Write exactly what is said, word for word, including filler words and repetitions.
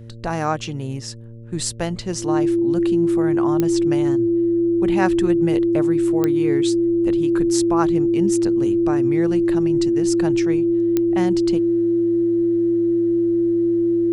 Diogenes, who spent his life looking for an honest man, would have to admit every four years that he could spot him instantly by merely coming to this country and taking